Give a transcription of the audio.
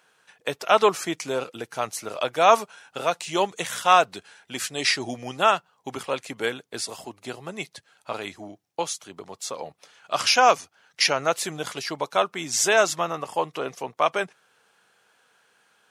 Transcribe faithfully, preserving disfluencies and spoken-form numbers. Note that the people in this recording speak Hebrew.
את אדולף היטלר לקנצלר. אגב, רק יום אחד לפני שהוא מונה, הוא בכלל קיבל אזרחות גרמנית, הרי הוא אוסטרי במוצאו. עכשיו, כשהנאצים נחלשו בקלפי, זה הזמן הנכון, טוען פון פאפן,